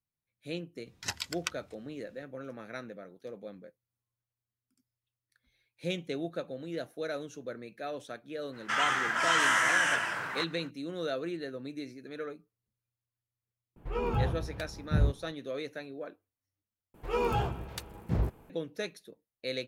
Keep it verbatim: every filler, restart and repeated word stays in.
Gente busca comida. Déjenme ponerlo más grande para que ustedes lo puedan ver. Gente busca comida fuera de un supermercado saqueado en el barrio El Valle, en Caracas, el veintiuno de abril de dos mil diecisiete. Míralo ahí. Eso hace casi más de dos años y todavía están igual. En contexto, el